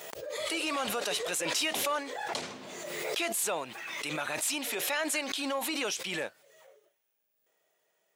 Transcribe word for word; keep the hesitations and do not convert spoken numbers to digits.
Digimon wird euch präsentiert von Kidzone, dem Magazin für Fernsehen, Kino, Videospiele.